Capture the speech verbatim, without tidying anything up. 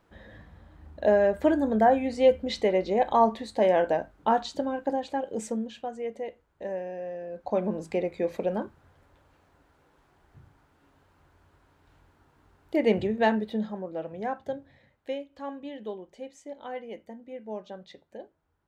Ee, fırınımı da yüz yetmiş dereceye alt üst ayarda açtım arkadaşlar. Isınmış vaziyete e, koymamız gerekiyor fırına. Dediğim gibi ben bütün hamurlarımı yaptım ve tam bir dolu tepsi, ayrıyetten bir borcam çıktı.